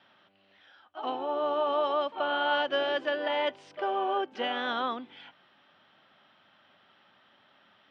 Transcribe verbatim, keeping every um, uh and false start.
Oh, fathers, let's go down